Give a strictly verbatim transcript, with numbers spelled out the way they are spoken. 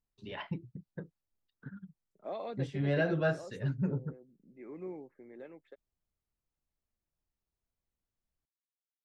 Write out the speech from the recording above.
يعني اه اه، ده مش في كده كده ميلانو بس بس اصلا يعني. آه، بيقولوا في ميلانو